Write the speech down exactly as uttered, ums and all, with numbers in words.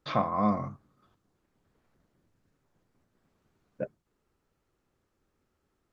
塔，